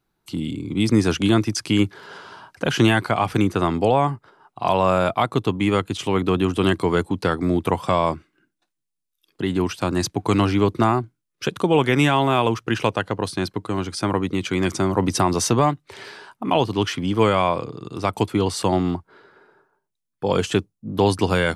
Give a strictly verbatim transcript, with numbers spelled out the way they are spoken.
taký biznis až gigantický, takže nejaká afinita tam bola, ale ako to býva, keď človek dojde už do nejakého veku, tak mu trocha príde už tá nespokojnosť životná. Všetko bolo geniálne, ale už prišla taká proste nespokojnosť, že chcem robiť niečo iné, chcem robiť sám za seba. A malo to dlhší vývoj a zakotvil som po ešte dosť dlhej